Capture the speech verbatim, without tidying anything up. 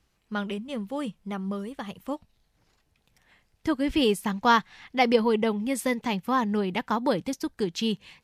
mang đến niềm vui, năm mới và hạnh phúc. Thưa quý vị, sáng qua, đại biểu Hội đồng Nhân dân thành phố Hà Nội đã có buổi tiếp xúc cử tri